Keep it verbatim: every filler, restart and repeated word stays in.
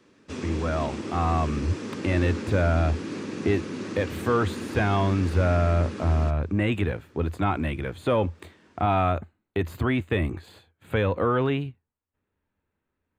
Well, um, and it uh, it at first sounds uh, uh, negative, but it's not negative. So uh, it's three things: fail early,